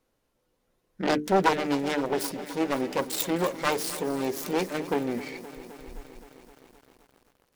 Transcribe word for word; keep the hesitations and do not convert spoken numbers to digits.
Le taux d'aluminium recyclé dans les capsules reste selon Nestlé inconnu.